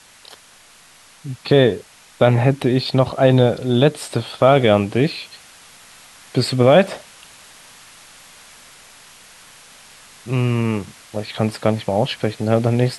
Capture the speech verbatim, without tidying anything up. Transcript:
Okay, dann hätte ich noch eine letzte Frage an dich. Bist du bereit? Hm, ich kann es gar nicht mal aussprechen, ne? Oder nicht?